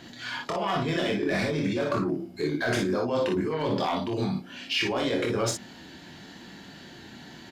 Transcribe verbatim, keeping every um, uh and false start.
طبعا هنا ان الاهالي بياكلوا الاكل دوت وبيقعد عندهم شويه كده بس